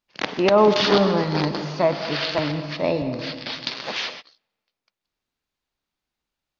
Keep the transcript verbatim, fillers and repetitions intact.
The old woman had said the same thing.